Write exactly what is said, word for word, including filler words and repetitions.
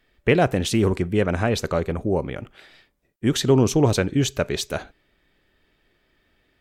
peläten She-Hulkin vievän häistä kaiken huomion. Yksi Lunun sulhasen ystävistä